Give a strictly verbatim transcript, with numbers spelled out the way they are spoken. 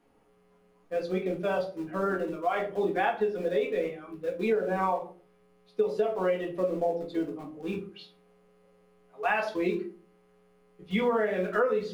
as we confessed and heard in the rite of holy baptism at eight A M, that we are now still separated from the multitude of unbelievers. Now, last week, if you were in an early